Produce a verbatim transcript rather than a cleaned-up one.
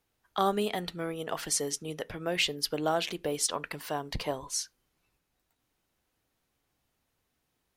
Army and Marine officers knew that promotions were largely based on confirmed kills.